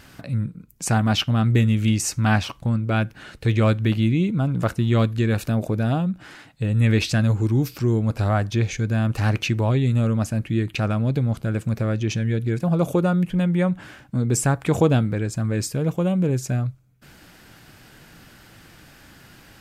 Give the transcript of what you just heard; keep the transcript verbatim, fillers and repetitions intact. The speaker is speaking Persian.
این سرمشق من بنویس، مشق کن، بعد تا یاد بگیری. من وقتی یاد گرفتم خودم نوشتن حروف رو متوجه شدم، ترکیب‌های اینا رو مثلا توی کلمات مختلف متوجه شدم، یاد گرفتم. حالا خودم میتونم بیام به سبک خودم برسم و استایل خودم برسم.